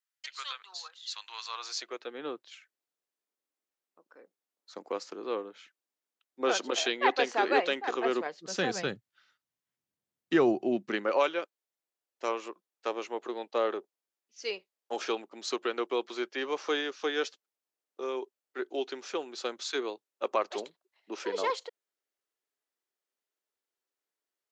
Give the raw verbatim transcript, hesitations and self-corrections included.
cinquenta são duas. São duas horas e cinquenta minutos. Ok. São quase três horas. Mas, Pronto, mas sim, eu tenho que, eu tenho que rever o... Sim, sim. Eu, o primeiro... Olha, estavas-me a perguntar... Sim. Um filme que me surpreendeu pela positiva foi, foi este uh, último filme, Missão Impossível. A parte um, do final. Já estou...